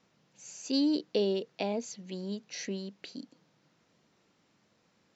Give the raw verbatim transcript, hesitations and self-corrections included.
C A S V three P